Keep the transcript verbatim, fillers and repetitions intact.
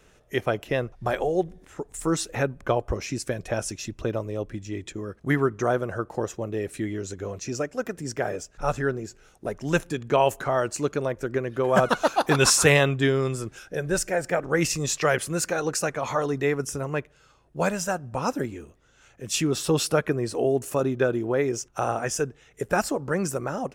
if I can. My old pr- first head golf pro, she's fantastic. She played on the L P G A Tour. We were driving her course one day a few years ago, and she's like, look at these guys out here in these like lifted golf carts looking like they're going to go out in the sand dunes. And, and this guy's got racing stripes, and this guy looks like a Harley Davidson. I'm like, why does that bother you? And she was so stuck in these old fuddy-duddy ways. Uh, I said, if that's what brings them out,